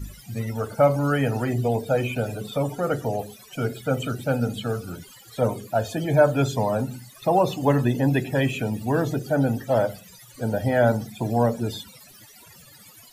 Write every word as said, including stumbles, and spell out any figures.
the recovery and rehabilitation that's so critical to extensor tendon surgery. So I see you have this on. Tell us what are the indications. Where is the tendon cut in the hand to warrant this